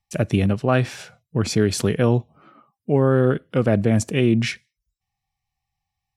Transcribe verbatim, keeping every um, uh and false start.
at the end of life, or seriously ill, or of advanced age.